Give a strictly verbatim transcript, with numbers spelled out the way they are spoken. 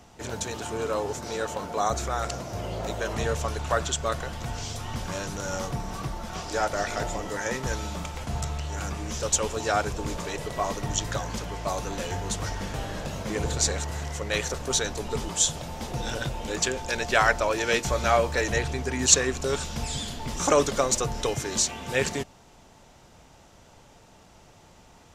zevenentwintig euro of meer van de plaat vragen. Ik ben meer van de kwartjes bakken. En uh, ja, daar ga ik gewoon doorheen. En ja, nu ik dat zoveel jaren doe, ik weet bepaalde muzikanten, bepaalde labels. Maar eerlijk gezegd, voor negentig procent op de hoes. Weet je? En het jaartal, je weet van nou oké, okay, negentien drieënzeventig, grote kans dat het tof is. negentien